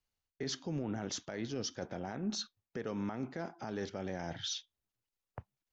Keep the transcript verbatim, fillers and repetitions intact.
És comuna als Països Catalans, però en manca a les Balears.